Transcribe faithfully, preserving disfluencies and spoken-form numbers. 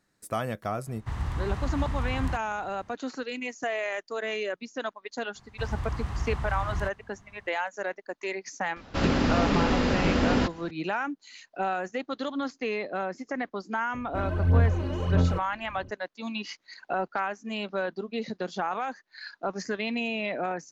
stanja kazni? Lahko samo povem, da pač v Sloveniji se je torej bistveno povečalo število zaprtih oseb ravno zaradi kaznivih dejanj, zaradi katerih sem malo prej govorila. Zdaj podrobnosti sicer ne poznam, kako je z izvrševanjem alternativnih kazni v drugih državah. V Sloveniji